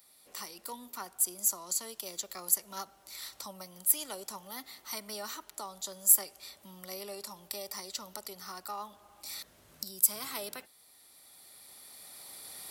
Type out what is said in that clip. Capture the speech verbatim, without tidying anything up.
提供發展所需嘅足夠食物，同明知女童呢係未有恰當進食，唔理女童嘅體重不斷下降，而且係不